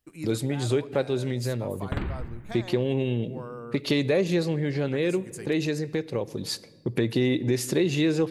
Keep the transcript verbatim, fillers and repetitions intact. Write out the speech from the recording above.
dois mil e dezoito para dois mil e dezenove. Fiquei, um, fiquei dez dias no Rio de Janeiro, três dias em Petrópolis. Eu peguei, desses três dias eu